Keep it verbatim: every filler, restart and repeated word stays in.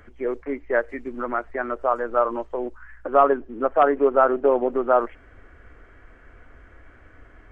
कि कोई सियासी डिप्लोमेसियां न साल हजार नौ सौ साल न साल दो हजार दो दो हजार